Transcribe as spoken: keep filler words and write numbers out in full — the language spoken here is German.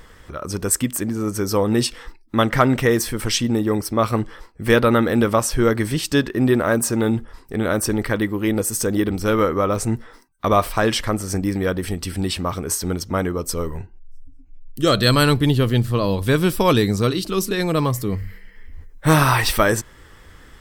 Also das gibt's in dieser Saison nicht. Man kann einen Case für verschiedene Jungs machen. Wer dann am Ende was höher gewichtet in den einzelnen, in den einzelnen Kategorien, das ist dann jedem selber überlassen. Aber falsch kannst du es in diesem Jahr definitiv nicht machen, ist zumindest meine Überzeugung. Ja, der Meinung bin ich auf jeden Fall auch. Wer will vorlegen? Soll ich loslegen oder machst du? Ah, ich weiß.